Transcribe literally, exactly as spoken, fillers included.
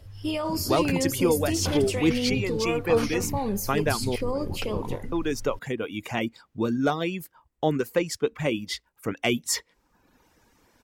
He also Welcome to Pure West Sport with G and G Builders. Find out more at builders dot co dot uk. We're live on the Facebook page from eight